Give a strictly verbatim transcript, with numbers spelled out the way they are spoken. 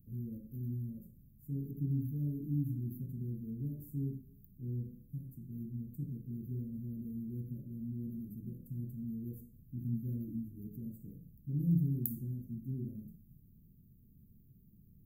or in and out. So it can be very easily fitted over a wetsuit, or practically, you know, typically if you're on a holiday, you wake up one morning, it's a bit tight on your wrist, you can very easily adjust it. The main thing is you can actually do that